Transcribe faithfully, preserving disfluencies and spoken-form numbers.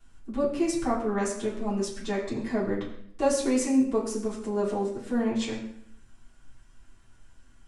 The bookcase proper rested upon this projecting cupboard, thus raising the books above the level of the furniture.